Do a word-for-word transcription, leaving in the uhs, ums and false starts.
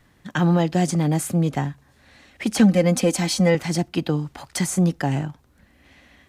아무 말도 하진 않았습니다. 휘청대는 제 자신을 다잡기도 벅찼으니까요.